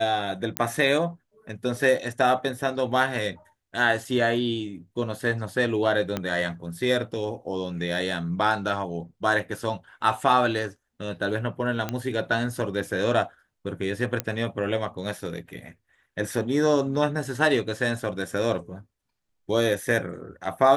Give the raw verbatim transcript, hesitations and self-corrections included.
ah, del paseo, entonces estaba pensando más en ah, si hay, conoces, no sé, lugares donde hayan conciertos o donde hayan bandas o bares que son afables, donde tal vez no ponen la música tan ensordecedora, porque yo siempre he tenido problemas con eso de que el sonido no es necesario que sea ensordecedor, pues. Puede ser afable